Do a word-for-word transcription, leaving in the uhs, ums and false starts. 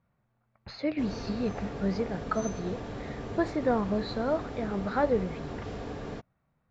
Celui-ci est composé d'un cordier possédant un ressort et un bras de levier.